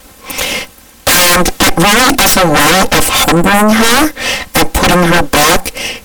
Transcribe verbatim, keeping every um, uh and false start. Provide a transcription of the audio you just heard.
And it really is a way of humbling her and putting her back